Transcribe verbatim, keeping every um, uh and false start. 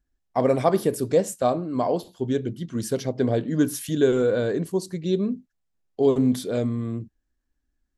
Aber dann habe ich jetzt so gestern mal ausprobiert mit Deep Research, habe dem halt übelst viele äh, Infos gegeben und ähm,